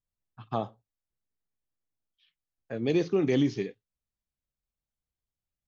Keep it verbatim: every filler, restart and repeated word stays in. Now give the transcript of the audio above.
हाँ, मेरी स्कूल दिल्ली से है।